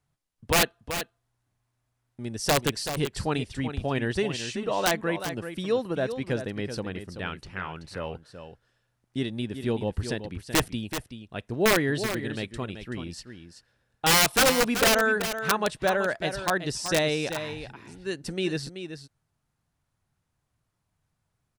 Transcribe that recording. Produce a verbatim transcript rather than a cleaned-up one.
But, but I mean, the Celtics, I mean, the Celtics hit twenty-three, twenty-three pointers. They didn't shoot, shoot all that great all that from the great field, from the but that's because, that's they, made because so many they made so many from downtown. downtown so, so you didn't need the field goal percent to be fifty, fifty like the Warriors, Warriors if you're going to make twenty-threes. Uh, Philly will be better. better. How much better? How much better? It's hard it's to hard say. To, say. Uh, to me, this is me. This is